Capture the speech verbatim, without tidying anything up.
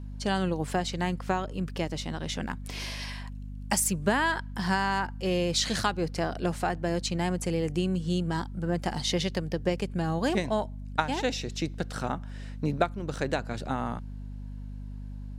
שלנו לרופא השיניים כבר עם בקיעת השן הראשונה. הסיבה השכיחה ביותר להופעת בעיות שיניים אצל ילדים היא מה? באמת העששת המדבקת מההורים? כן, או... העששת שהתפתחה, נדבקנו בחיידק.